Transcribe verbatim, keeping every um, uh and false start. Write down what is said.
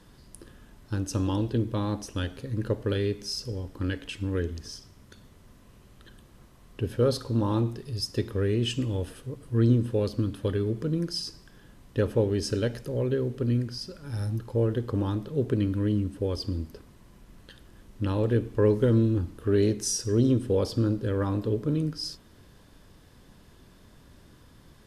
and some mounting parts like anchor plates or connection rails. The first command is the creation of reinforcement for the openings. Therefore we select all the openings and call the command opening reinforcement. Now the program creates reinforcement around openings.